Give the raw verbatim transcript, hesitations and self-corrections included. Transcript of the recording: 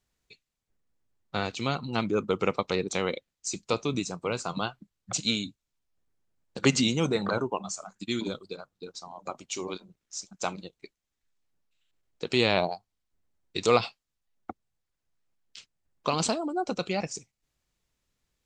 Nah, cuma mengambil beberapa player cewek. Sipto tuh dicampurnya sama G I. Tapi G I-nya udah yang baru kalau nggak salah. Jadi udah udah udah sama Papi Chulo dan semacamnya gitu. Tapi ya itulah. Kalau nggak salah yang menang tetap Yares sih.